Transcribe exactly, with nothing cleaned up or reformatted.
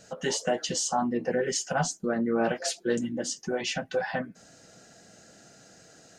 noticed that you sounded really stressed when you were explaining the situation to him.